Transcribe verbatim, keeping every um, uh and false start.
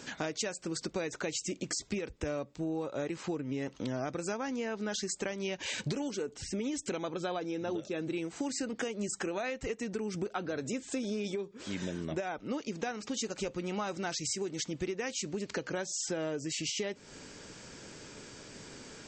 часто выступает в качестве эксперта по реформе образования в нашей стране, дружит с министром образования и науки да. Андреем Фурсенко, не скрывает этой дружбы, а гордится ею. Именно. Да. Ну и в данном случае, как я понимаю, в нашей сегодняшней передаче будет как раз защищать